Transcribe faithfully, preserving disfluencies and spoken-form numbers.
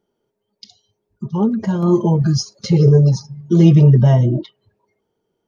Upon Carl August Tiedeman's leaving the band.